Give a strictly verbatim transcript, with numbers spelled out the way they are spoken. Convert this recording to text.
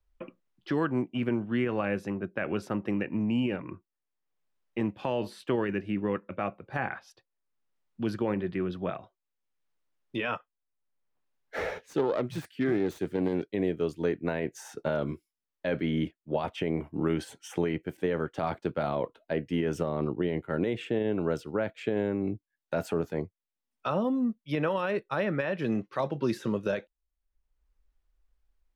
Jordan even realizing that that was something that Neum, in Paul's story that he wrote about the past, was going to do as well. Yeah. So I'm just curious if in any of those late nights, um, Ebby watching Roose sleep, if they ever talked about ideas on reincarnation, resurrection, that sort of thing. Um, you know, I, I imagine probably some of that.